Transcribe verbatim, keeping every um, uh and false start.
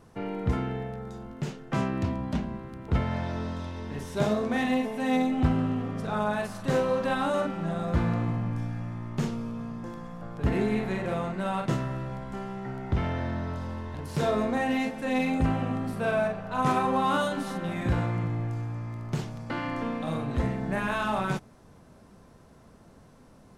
There's so many things I still don't know. Believe it or not. And so many things that I once knew. Only now I